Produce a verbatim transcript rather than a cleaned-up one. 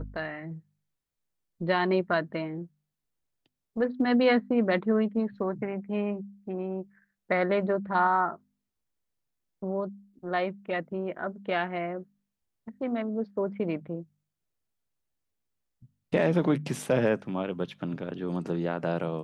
होता है, जा नहीं पाते हैं। बस मैं भी ऐसे ही बैठी हुई थी, सोच रही थी कि पहले जो था वो लाइफ क्या थी, अब क्या है। ऐसे ही मैं भी बस सोच ही रही थी। क्या ऐसा कोई किस्सा है तुम्हारे बचपन का जो मतलब याद आ रहा हो?